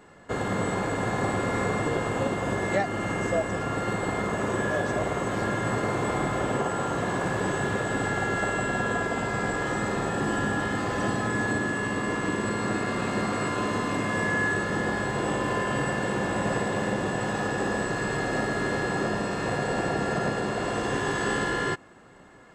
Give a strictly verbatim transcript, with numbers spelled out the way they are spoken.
Yeah, sorted.